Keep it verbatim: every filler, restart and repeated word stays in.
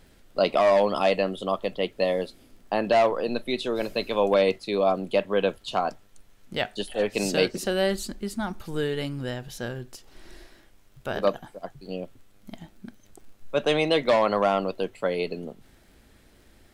like our own items. We're not going to take theirs. And uh, in the future, we're going to think of a way to um, get rid of chat. Yeah. Just so we can so, make so there's it's not polluting the episodes, but without distracting you. Yeah. But I mean, they're going around with their trade and